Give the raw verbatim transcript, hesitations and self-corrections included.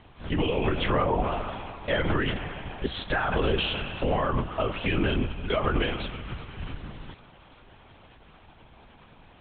He will overthrow every established form of human government.